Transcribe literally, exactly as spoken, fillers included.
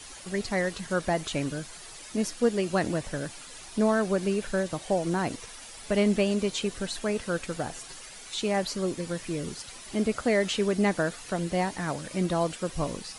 retired to her bedchamber. Miss Woodley went with her. Nora would leave her the whole night, but in vain did she persuade her to rest. She absolutely refused, and declared she would never from that hour indulge repose.